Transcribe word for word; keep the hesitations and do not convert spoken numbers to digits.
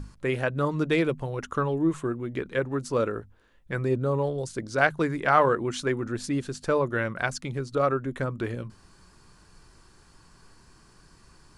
They had known the date upon which Colonel Rufford would get Edward's letter, and they had known almost exactly the hour at which they would receive his telegram asking his daughter to come to him.